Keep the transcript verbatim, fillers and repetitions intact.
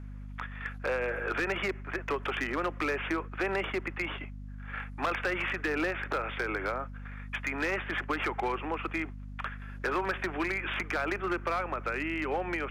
Ε, δεν έχει, το, το συγκεκριμένο πλαίσιο δεν έχει επιτύχει. Μάλιστα έχει συντελέσει, θα σας έλεγα, στην αίσθηση που έχει ο κόσμος ότι εδώ μες στη Βουλή συγκαλύπτονται πράγματα ή όμοιος